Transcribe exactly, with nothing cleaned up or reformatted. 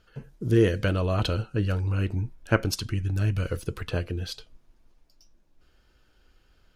There, Banalata, a young maiden, happens to be the neighbour of the protagonist.